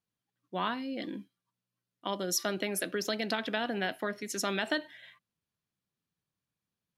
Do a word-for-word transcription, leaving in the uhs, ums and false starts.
why and all those fun things that Bruce Lincoln talked about in that fourth thesis on method.